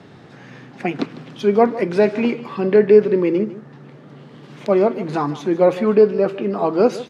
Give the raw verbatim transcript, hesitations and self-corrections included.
Fine. So you got exactly one hundred days remaining for your exam. So you got a few days left in August.